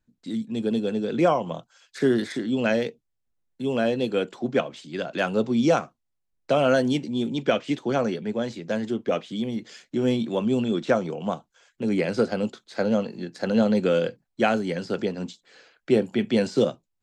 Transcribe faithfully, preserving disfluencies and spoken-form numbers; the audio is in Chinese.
那个那个那个料嘛，是是用来用来那个涂表皮的，两个不一样。当然了，你你你表皮涂上了也没关系，但是就表皮，因为因为我们用的有酱油嘛，那个颜色才能才能让才能让那个鸭子颜色变成变变变色。